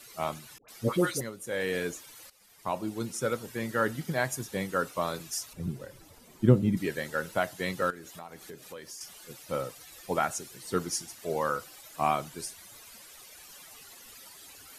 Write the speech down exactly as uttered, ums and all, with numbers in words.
Um, the first thing I would say is probably wouldn't set up a Vanguard. You can access Vanguard funds anywhere. You don't need to be a Vanguard. In fact, Vanguard is not a good place to, to hold assets or services for um, just